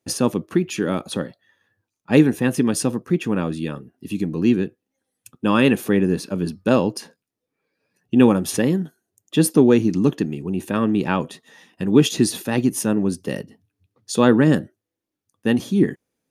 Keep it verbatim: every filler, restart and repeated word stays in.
myself a preacher. Uh, sorry. I even fancied myself a preacher when I was young, if you can believe it. No, I ain't afraid of this, of his belt. You know what I'm saying? Just the way he looked at me when he found me out and wished his faggot son was dead. So I ran. Then here,